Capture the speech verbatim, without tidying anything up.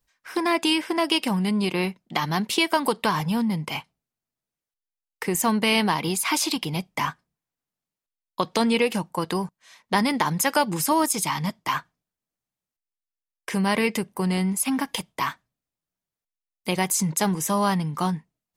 흔하디 흔하게 겪는 일을 나만 피해간 것도 아니었는데. 그 선배의 말이 사실이긴 했다. 어떤 일을 겪어도 나는 남자가 무서워지지 않았다. 그 말을 듣고는 생각했다. 내가 진짜 무서워하는 건